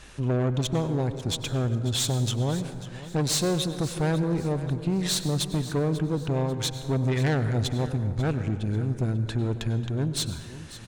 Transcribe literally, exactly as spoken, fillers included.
The Lord does not like this turn of the son's wife, and says that the family of the geese must be going to the dogs when the heir has nothing better to do than to attend to insects.